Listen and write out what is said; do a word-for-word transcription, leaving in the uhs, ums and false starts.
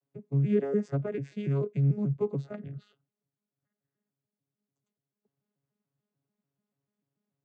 hubiera desaparecido en muy pocos años.